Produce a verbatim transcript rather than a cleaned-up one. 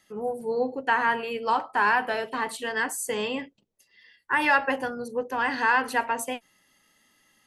O vulco tava ali lotado, aí eu tava tirando a senha. Aí eu apertando nos botões errados, já passei